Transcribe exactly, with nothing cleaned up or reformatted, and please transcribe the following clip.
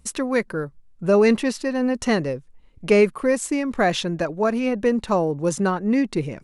Mister Wicker, though interested and attentive, gave Chris the impression that what he had been told was not new to him.